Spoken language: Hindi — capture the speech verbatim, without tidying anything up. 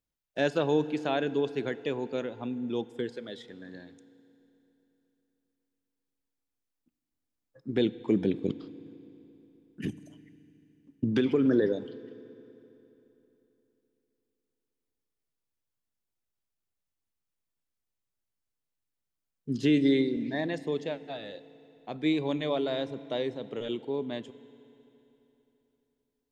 ऐसा हो कि सारे दोस्त इकट्ठे होकर हम लोग फिर से मैच खेलने जाएं। बिल्कुल बिल्कुल। बिल्कुल मिलेगा। जी जी, मैंने सोचा है, अभी होने वाला है सत्ताईस अप्रैल को मैच।